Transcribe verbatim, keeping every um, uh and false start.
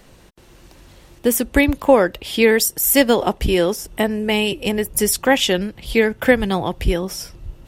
The Supreme Court hears civil appeals and may in its discretion hear criminal appeals.